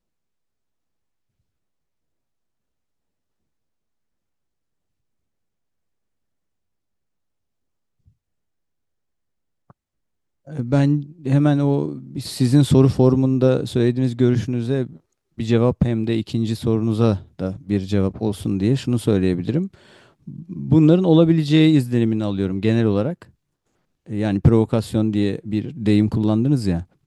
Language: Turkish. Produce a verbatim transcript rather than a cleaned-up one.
Ben hemen o sizin soru formunda söylediğiniz görüşünüze bir cevap hem de ikinci sorunuza da bir cevap olsun diye şunu söyleyebilirim. Bunların olabileceği izlenimini alıyorum genel olarak. Yani provokasyon diye bir deyim kullandınız ya.